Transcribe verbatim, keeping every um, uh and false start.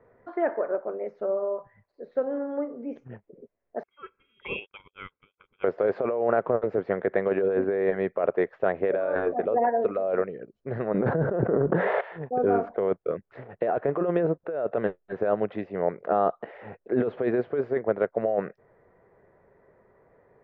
estoy de acuerdo con eso. Son muy dis- Esto es solo una concepción que tengo yo desde mi parte extranjera, desde el claro, otro lado del universo, del mundo. no, Eso es no, como todo. Eh, acá en Colombia eso te da, también se da muchísimo. Ah, los países pues se encuentran como